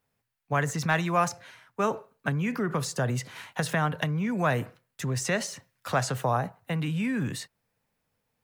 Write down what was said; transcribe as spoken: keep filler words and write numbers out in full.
Why does this matter, you ask? Well, a new group of studies has found a new way to assess, classify, and use